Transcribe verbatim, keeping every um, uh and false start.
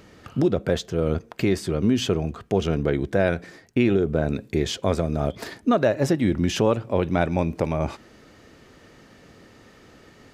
Budapestről készül a műsorunk, Pozsonyba jut el, élőben és azonnal. Na de ez egy űrműsor, ahogy már mondtam a